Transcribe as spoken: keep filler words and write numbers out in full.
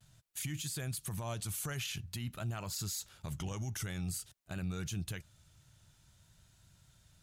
FutureSense provides a fresh, deep analysis of global trends and emergent tech.